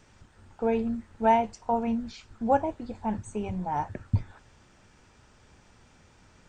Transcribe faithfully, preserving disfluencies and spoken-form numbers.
green, red, orange, whatever you fancy in there.